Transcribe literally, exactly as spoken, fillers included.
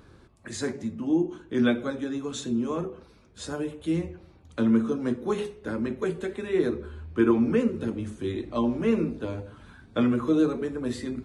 esa actitud en la cual yo digo, Señor, ¿sabes qué? A lo mejor me cuesta, me cuesta creer, pero aumenta mi fe, aumenta. A lo mejor de repente me siento